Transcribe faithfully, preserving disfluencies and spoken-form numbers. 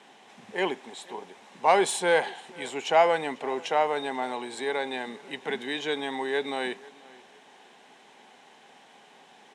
elitni studij. Bavi se izučavanjem, proučavanjem, analiziranjem i predviđanjem u jednoj